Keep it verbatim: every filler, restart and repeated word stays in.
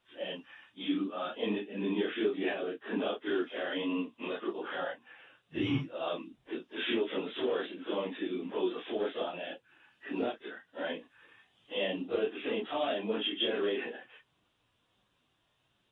And you, uh, in, in the near field, you have a conductor carrying electrical current. The, um, the, the field from the source is going to impose a force on that conductor, right? And but at the same time, once you generate